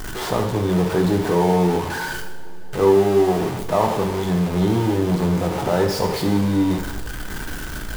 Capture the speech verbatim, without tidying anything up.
Estados Unidos, acredito. Eu, eu tava planejando ir uns anos atrás, só que